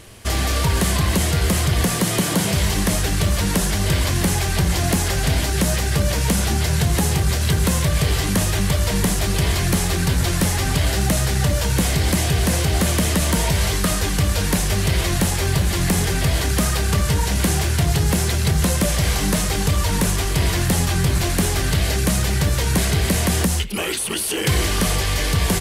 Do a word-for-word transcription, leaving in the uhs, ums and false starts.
Makes me sick.